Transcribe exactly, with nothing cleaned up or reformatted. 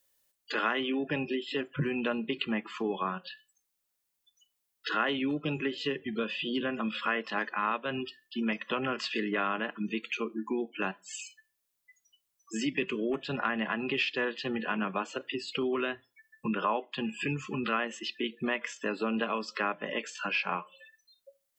Drei Jugendliche plündern Big Mac-Vorrat. Drei Jugendliche überfielen am Freitagabend die McDonalds-Filiale am Victor-Hugo-Platz. Sie bedrohten eine Angestellte mit einer Wasserpistole und raubten fünfunddreißig Big Macs der Sonderausgabe Extrascharf.